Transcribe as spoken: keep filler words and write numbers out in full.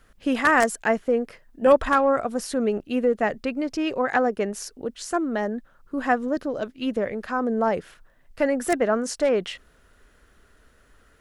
He has, I think, no power of assuming either that dignity or elegance which some men, who have little of either in common life, can exhibit on the stage.